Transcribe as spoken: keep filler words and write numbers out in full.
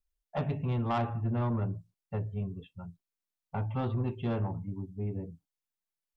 Everything in life is an omen, said the Englishman, and closing the journal he was reading.